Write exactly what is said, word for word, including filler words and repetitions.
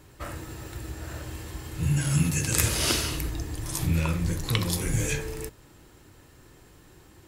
なんでだよ。なんでこの俺が。